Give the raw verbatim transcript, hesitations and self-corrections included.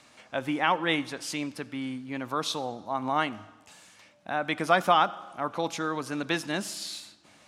uh, the outrage that seemed to be universal online. Uh, because I thought our culture was in the business